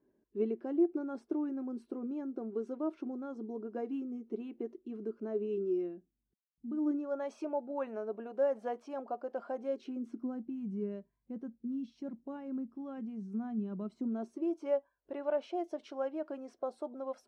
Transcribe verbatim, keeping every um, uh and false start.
великолепно настроенным инструментом, вызывавшим у нас благоговейный трепет и вдохновение. Было невыносимо больно наблюдать за тем, как эта ходячая энциклопедия, этот неисчерпаемый кладезь знаний обо всем на свете превращается в человека, неспособного вспомнить